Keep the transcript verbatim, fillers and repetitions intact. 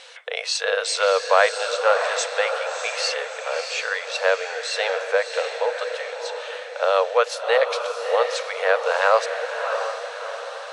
He says, uh, Biden is not just making me sick. I'm sure he's having the same effect on multitudes. Uh, what's next once we have the House